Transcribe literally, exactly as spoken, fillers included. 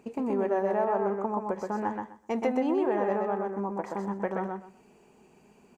Dije mi verdadero valor como persona. Entendí mi verdadero valor como persona, perdón.